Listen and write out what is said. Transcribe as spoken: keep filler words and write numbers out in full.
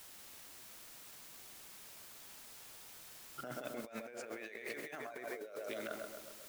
बनते सभी जगह क्योंकि हमारी प्रजाति है ना।